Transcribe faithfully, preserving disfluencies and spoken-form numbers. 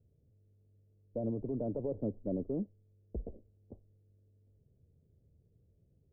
దాన్ని ముట్టుకుంటే అంత పోర్షన్ వచ్చిందా నీకు?